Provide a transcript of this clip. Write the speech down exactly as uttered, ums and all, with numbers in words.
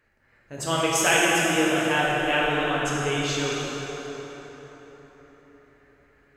And so I'm excited to be able to have Natalie on today's show.